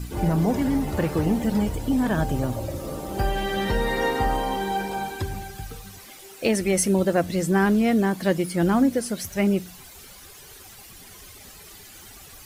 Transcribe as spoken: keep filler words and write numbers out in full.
Na mobilen, preko internet i na radio. Ес Би Ес им одава признание на традиционалните собствени